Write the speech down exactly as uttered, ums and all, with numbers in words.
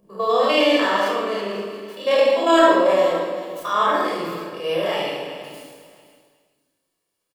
ഗോവയിലെ താജ്മഹലിൽ എപ്പോൾ പോയാലും ആള് തിരിഞ്ഞു ഏഴായി.